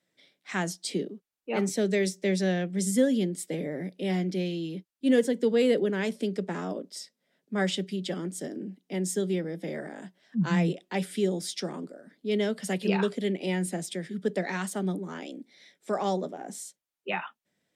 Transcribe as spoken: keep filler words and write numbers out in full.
has too. Yeah. And so there's there's a resilience there and a, you know, it's like the way that when I think about Marsha P. Johnson and Sylvia Rivera, mm-hmm. I I feel stronger, you know, because I can yeah. look at an ancestor who put their ass on the line for all of us. Yeah.